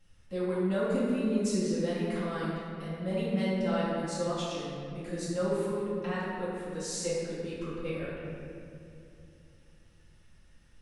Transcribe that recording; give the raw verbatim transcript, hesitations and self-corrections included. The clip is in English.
There were no conveniences of any kind, and many men died of exhaustion because no food adequate for the sick could be prepared.